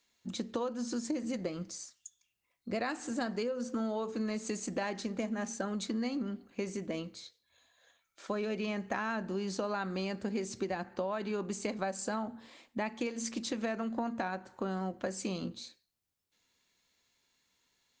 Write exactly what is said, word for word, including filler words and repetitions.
de todos os residentes. Graças a Deus não houve necessidade de internação de nenhum residente. Foi orientado o isolamento respiratório e observação daqueles que tiveram contato com o paciente.